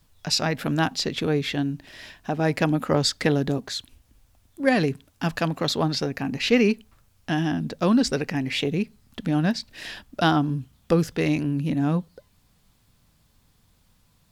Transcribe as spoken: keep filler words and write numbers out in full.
aside from that situation, have I come across killer dogs? Rarely. I've come across ones that are kind of shitty and owners that are kind of shitty, to be honest. Um, both being, you know,